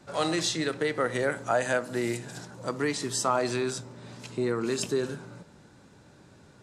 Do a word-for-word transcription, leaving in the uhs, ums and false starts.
On this sheet of paper here, I have the abrasive sizes here listed.